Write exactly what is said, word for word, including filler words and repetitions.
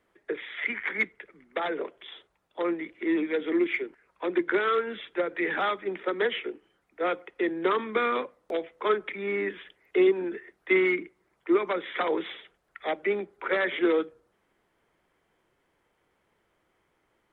a secret ballot on the resolution on the grounds that they have information that a number of countries in the global south are being pressured